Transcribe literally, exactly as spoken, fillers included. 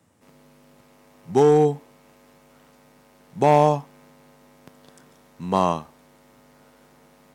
bô, bo, mờ,